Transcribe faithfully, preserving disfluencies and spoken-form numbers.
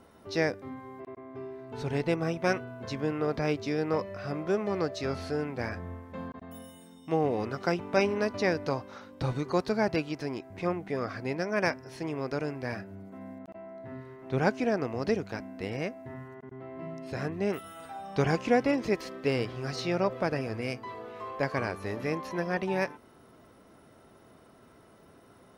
ちゃう。それで毎晩自分の体重の半分もの血を吸うんだ。もうお腹いっぱいになっちゃうと飛ぶことができずにぴょんぴょん跳ねながら巣に戻るんだ。ドラキュラのモデルかって？残念。ドラキュラ伝説って東ヨーロッパだよね。だから全然つながりが。